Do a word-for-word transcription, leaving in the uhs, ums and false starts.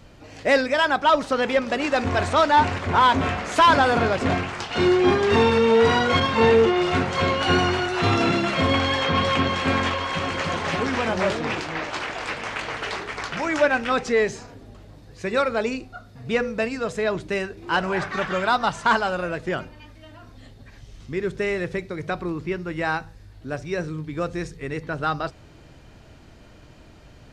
El gran aplauso de bienvenida en persona a Sala de Redacción. Muy buenas noches. Muy buenas noches, señor Dalí. Bienvenido sea usted a nuestro programa Sala de Redacción. Mire usted el efecto que está produciendo ya las guías de sus bigotes en estas damas.